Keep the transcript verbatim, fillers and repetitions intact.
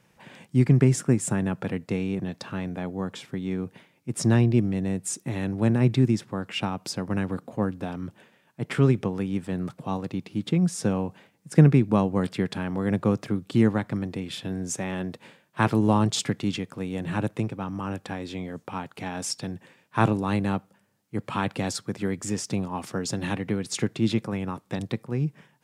You can basically sign up at a day and a time that works for you. It's ninety minutes, and when I do these workshops or when I record them, I truly believe in quality teaching, so it's going to be well worth your time. We're going to go through gear recommendations and how to launch strategically and how to think about monetizing your podcast and how to line up your podcast with your existing offers and how to do it strategically and authentically